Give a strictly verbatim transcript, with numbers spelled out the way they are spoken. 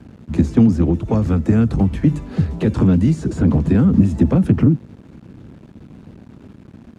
Question zéro trois vingt et un trente-huit quatre-vingt-dix cinquante et un. N'hésitez pas, faites-le.